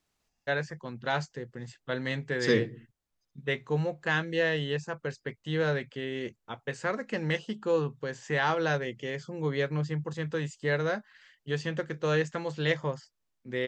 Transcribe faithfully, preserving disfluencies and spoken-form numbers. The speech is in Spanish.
ese contraste principalmente de, Sí, de cómo cambia y esa perspectiva de que a pesar de que en México pues se habla de que es un gobierno cien por ciento de izquierda, yo siento que todavía estamos lejos